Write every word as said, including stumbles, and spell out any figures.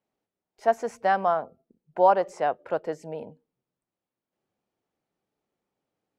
Ця система бореться проти змін.